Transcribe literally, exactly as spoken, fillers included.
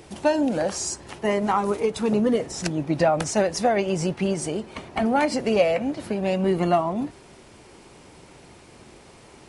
boneless, then I w twenty minutes and you'd be done, so it's very easy peasy. And right at the end, if we may move along,